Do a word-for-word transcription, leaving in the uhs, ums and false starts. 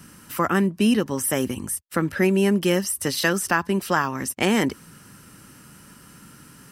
For unbeatable savings, from premium gifts to show-stopping flowers and